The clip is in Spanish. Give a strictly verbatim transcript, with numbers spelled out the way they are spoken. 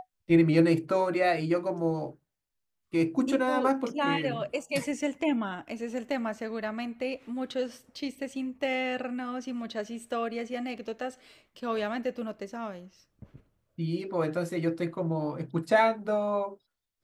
tiene millones de historias y yo como que escucho Y nada tú, más porque, claro, es que ese es el tema, ese es el tema. Seguramente muchos chistes internos y muchas historias y anécdotas que obviamente tú no te sabes. sí, pues entonces yo estoy como escuchando.